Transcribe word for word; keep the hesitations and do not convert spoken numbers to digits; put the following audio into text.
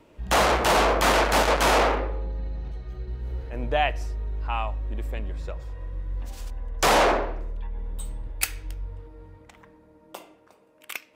And that's how you defend yourself.